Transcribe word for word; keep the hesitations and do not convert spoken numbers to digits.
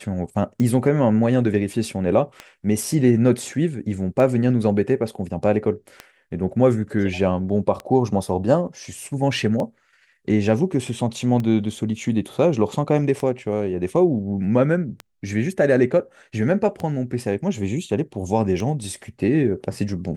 Enfin, ils ont quand même un moyen de vérifier si on est là, mais si les notes suivent, ils vont pas venir nous embêter parce qu'on vient pas à l'école. Et donc moi, vu que j'ai un bon parcours, je m'en sors bien, je suis souvent chez moi. Et j'avoue que ce sentiment de, de solitude et tout ça, je le ressens quand même des fois, tu vois. Il y a des fois où moi-même, je vais juste aller à l'école, je vais même pas prendre mon P C avec moi, je vais juste y aller pour voir des gens, discuter, euh, passer du bon,